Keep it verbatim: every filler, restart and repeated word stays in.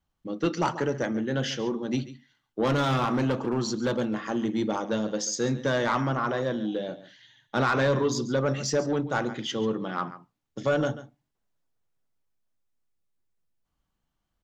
ما تطلع كده تعمل لنا الشاورما دي، وانا اعمل لك الرز بلبن نحلي بيه بعدها. بس انت يا عم، انا عليا ال... انا عليا الرز بلبن حساب، وانت عليك الشاورما يا عم. اتفقنا.